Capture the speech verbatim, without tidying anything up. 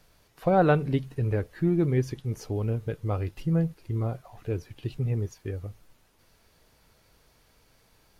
Feuerland liegt in der kühl-gemäßigten Zone mit maritimem Klima auf der südlichen Hemisphäre.